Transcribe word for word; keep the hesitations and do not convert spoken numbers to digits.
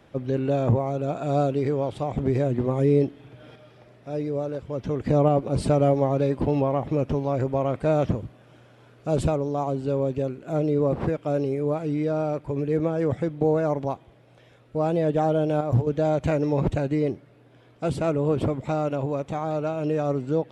عبد الله وعلى آله وصحبه أجمعين. أيها الإخوة الكرام، السلام عليكم ورحمة الله وبركاته. أسأل الله عز وجل أن يوفقني وإياكم لما يحب ويرضى، وأن يجعلنا هداة مهتدين. أسأله سبحانه وتعالى أن يرزق